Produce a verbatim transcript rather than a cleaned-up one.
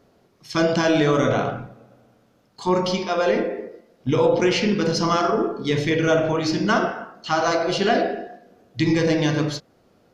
ፈንታሌ ወረዳ ኮርኪ ቀበሌ ለኦፕሬሽን በተሰማሩ የፌደራል ፖሊስና ታጣቂዎች ላይ ድንገተኛ ተኩስ